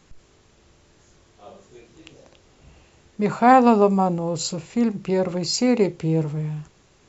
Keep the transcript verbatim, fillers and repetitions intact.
михайло ломоносов фильм первый серия первая